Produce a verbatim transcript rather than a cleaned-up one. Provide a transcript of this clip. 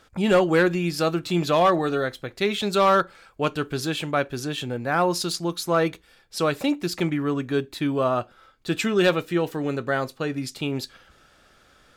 you know, where these other teams are, where their expectations are, what their position-by-position analysis looks like. So I think this can be really good to uh, to truly have a feel for when the Browns play these teams.